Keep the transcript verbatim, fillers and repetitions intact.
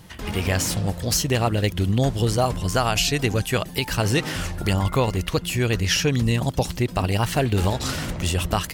Les dégâts sont considérables avec de nombreux arbres arrachés, des voitures écrasées ou bien encore des toitures et des cheminées emportées par les rafales de vent. Plusieurs parcs